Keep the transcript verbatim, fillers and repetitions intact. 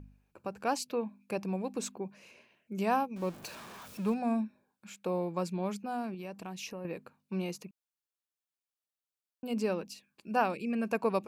к подкасту, к этому выпуску. Я вот думаю, что, возможно, я транс-человек. У меня есть такие... Что мне делать? Да, именно такой вопрос